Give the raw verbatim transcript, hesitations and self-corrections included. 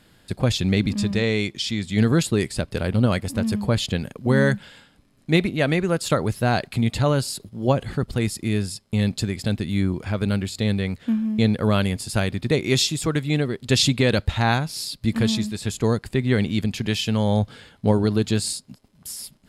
It's a question. Maybe mm-hmm. today she's universally accepted. I don't know. I guess that's mm-hmm. a question. Where mm-hmm. maybe, yeah, maybe let's start with that. Can you tell us what her place is in, to the extent that you have an understanding mm-hmm. in Iranian society today? Is she sort of, univer- does she get a pass because mm-hmm. she's this historic figure and even traditional, more religious